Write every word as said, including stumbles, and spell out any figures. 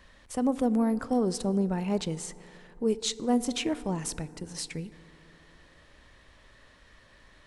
Some of them were enclosed only by hedges, which lends a cheerful aspect to the street.